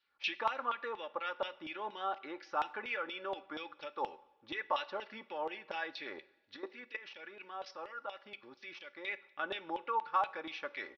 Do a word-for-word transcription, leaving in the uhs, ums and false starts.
શિકાર માટે વપરાતા તીરોમાં એક સાંકડી અણીનો ઉપયોગ થતો, જે પાછળથી પહોળી થાય છે, જેથી તે શરીરમાં સરળતાથી ઘૂસી શકે અને મોટો ઘા કરી શકે.